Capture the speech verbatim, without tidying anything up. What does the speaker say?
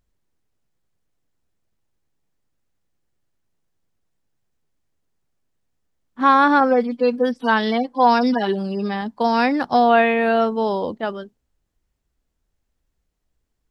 हाँ हाँ, वेजिटेबल्स डालने हैं, कॉर्न डालूंगी मैं, कॉर्न और वो क्या बोलते